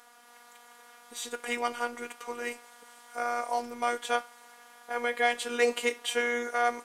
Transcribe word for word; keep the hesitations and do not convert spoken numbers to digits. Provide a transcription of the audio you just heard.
This is the P one hundred pulley uh, on the motor, and we're going to link it to um,